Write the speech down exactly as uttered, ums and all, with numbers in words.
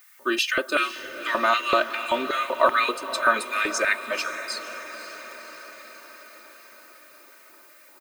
Ristretto, normale, and lungo are relative terms with exact measurements.